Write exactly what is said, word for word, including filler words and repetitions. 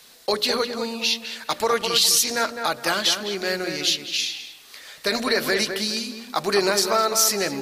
Otěhotníš a porodíš syna a dáš mu jméno Ježíš. Ten bude veliký a bude nazván synem